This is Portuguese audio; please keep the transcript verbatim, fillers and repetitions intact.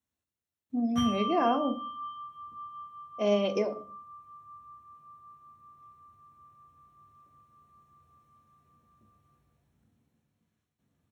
Hum, legal. É, eu